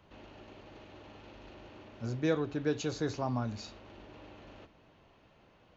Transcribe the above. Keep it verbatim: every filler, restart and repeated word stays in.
сбер у тебя часы сломались